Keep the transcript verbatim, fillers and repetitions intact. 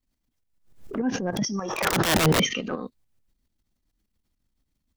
ロス私も行ったことあるんですけど、